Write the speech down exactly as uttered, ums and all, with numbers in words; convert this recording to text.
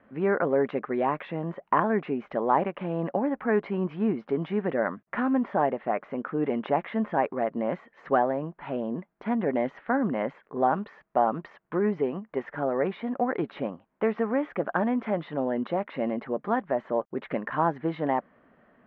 severe allergic reactions, allergies to lidocaine, or the proteins used in Juvederm. Common side effects include injection site redness, swelling, pain, tenderness, firmness, lumps, bumps, bruising, discoloration, or itching. There's a risk of unintentional injection into a blood vessel, which can cause vision apprehension.